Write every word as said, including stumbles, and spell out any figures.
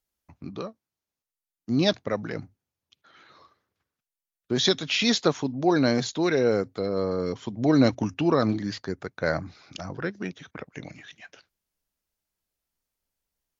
Да. Нет проблем. То есть это чисто футбольная история, это футбольная культура английская такая. А в регби этих проблем у них нет.